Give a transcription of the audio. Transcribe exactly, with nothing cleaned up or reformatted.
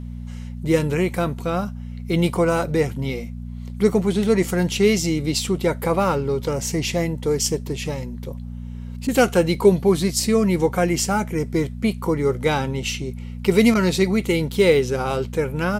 di André Camprat e Nicolas Bernier, due compositori francesi vissuti a cavallo tra Seicento e Settecento. Si tratta di composizioni vocali sacre per piccoli organici che venivano eseguite in chiesa, alternate